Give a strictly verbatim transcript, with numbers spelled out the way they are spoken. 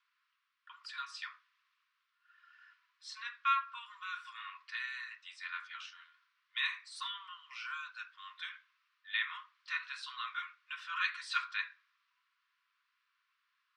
Ponctuation. Ce n'est pas pour me vanter, disait la virgule, mais sans mon jeu de pendule, les mots tels de somnambule ne feraient que sortir.